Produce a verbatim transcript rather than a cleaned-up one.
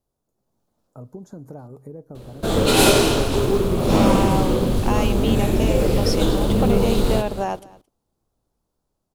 El punt central era que el carácter... Ay, mira que lo siento mucho por ella y de verdad